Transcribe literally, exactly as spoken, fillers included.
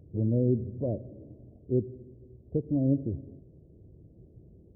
were made, but it took my interest.